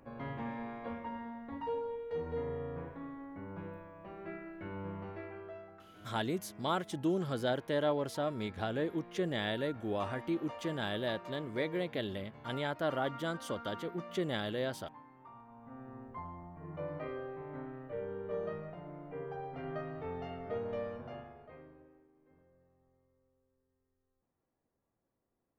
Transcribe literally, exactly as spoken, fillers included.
हालींच मार्च दोन हजार तेरा वर्सा मेघालय उच्च न्यायालय गुवाहाटी उच्च न्यायालयांतल्यान वेगळें केल्लें आनी आतां राज्यांत स्वताचें उच्च न्यायालय आसा.